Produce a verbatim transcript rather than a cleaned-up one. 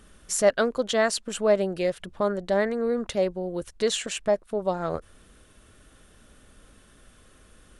set Uncle Jasper's wedding gift upon the dining room table with disrespectful violence.